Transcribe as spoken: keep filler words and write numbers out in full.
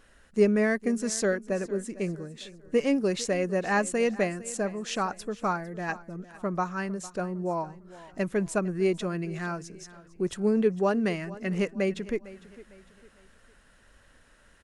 The Americans assert that it was the English. The English say that as they advanced, several shots were fired at them from behind a stone wall and from some of the adjoining houses, which wounded one man and hit Major Pick.